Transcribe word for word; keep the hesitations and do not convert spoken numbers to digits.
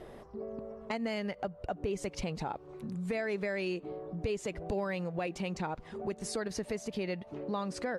and then a, a basic tank top. Very, very basic, boring white tank top with the sort of sophisticated long skirt.